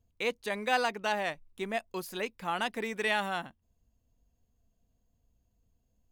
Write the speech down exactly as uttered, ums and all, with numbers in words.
ਇਹ ਚੰਗਾ ਲੱਗਦਾ ਹੈ ਕਿ ਮੈਂ ਉਸ ਲਈ ਖਾਣਾ ਖ਼ਰੀਦ ਰਿਹਾ ਹਾਂ।